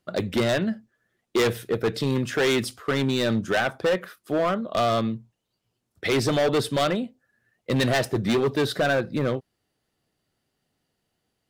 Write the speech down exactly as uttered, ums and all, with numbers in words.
again, if if a team trades premium draft pick for him, um, pays him all this money, and then has to deal with this kind of, you know,